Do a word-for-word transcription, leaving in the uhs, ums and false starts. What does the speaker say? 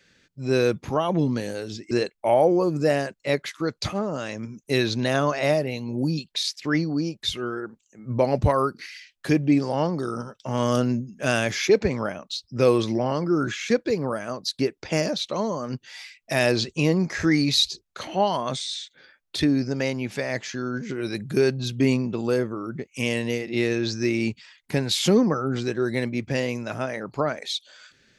The problem is that all of that extra time is now adding weeks, three weeks or ballpark, could be longer on uh, shipping routes. Those longer shipping routes get passed on as increased costs to the manufacturers or the goods being delivered, and it is the consumers that are going to be paying the higher price.